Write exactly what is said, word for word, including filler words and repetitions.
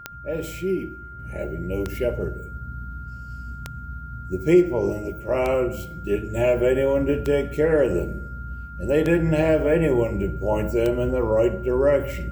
as sheep having no shepherd. The people in the crowds didn't have anyone to take care of them, and they didn't have anyone to point them in the right direction.